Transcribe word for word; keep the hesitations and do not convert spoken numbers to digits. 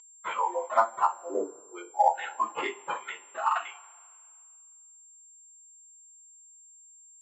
sono trattate ovunque come oggetti mentali.